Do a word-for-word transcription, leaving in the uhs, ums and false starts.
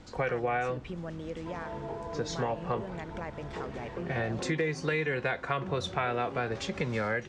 quite a while. It's a small pump. And two days later, that compost pile out by the chicken yard